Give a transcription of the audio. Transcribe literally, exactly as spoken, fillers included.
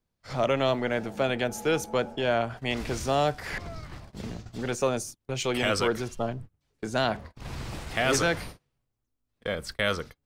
I don't know how I'm gonna defend against this, but yeah, I mean, Kazakh. I'm gonna sell this special unit towards this line. Kazakh. Kazakh. Yeah, it's Kazakh.